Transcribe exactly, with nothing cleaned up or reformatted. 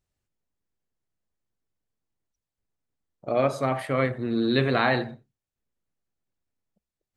اه صعب شوية، الليفل عالي.